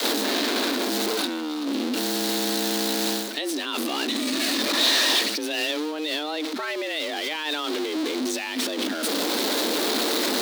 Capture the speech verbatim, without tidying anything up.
It's not fun. Because when, like, Prime Minute, you're like, I don't have to be exactly perfect.